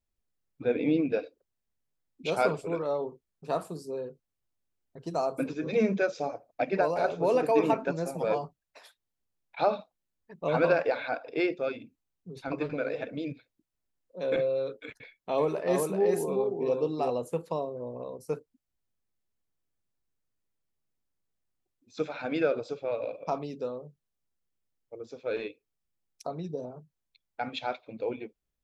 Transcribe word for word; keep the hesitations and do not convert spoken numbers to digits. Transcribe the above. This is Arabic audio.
ده مين ده؟ مش ده اصلا عارفه ده. مشهور قوي، مش عارفه ازاي؟ اكيد ما انت عارفه صح. تديني انت صعب، اكيد والله عارفه بس بقول انت لك اول تديني حرف انت من اسمه صعب قوي. اه. ها. حماده اه. يا ح... ايه طيب. مش حمدي بن حماده مريح ايه؟ مين؟ آه، اقول اقول اسمه اسمه بيدل بي- على صفة. صفة. صفه حميده ولا صفه؟ حميدة. ولا صفه ايه؟ حميدة. انا مش عارفه، انت قول لي.